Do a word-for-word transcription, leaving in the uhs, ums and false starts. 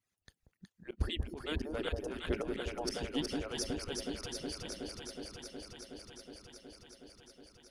Le prix pour eux n'est valide que l'engagement civique et responsabilité.